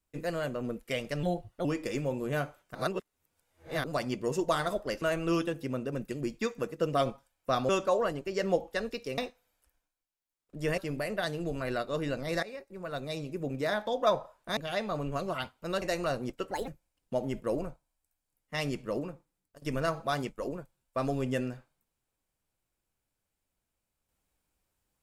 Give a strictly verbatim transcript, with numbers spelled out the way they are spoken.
cái nơi mà mình kèn canh mua nó quý kỹ mọi người ha. Thẳng đánh cũng vậy, nhịp rổ số ba nó khốc liệt nên em đưa cho chị mình để mình chuẩn bị trước về cái tinh thần và một cơ cấu là những cái danh mục tránh cái chuyện ấy. Giờ thấy chìm bán ra những vùng này là có khi là ngay đấy nhưng mà là ngay những cái vùng giá tốt đâu cái mà mình hoảng loạn nên nói đang là nhịp tích lũy, một nhịp rủ nè, hai nhịp rủ nè, anh chị mình không, ba nhịp rủ nè, và mọi người nhìn nè,